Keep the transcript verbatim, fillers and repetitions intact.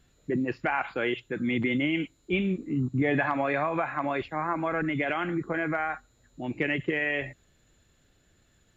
به نسبت افزایش میبینیم، این گرد همایی ها و همایش ها هم ما را نگران میکنه و ممکنه که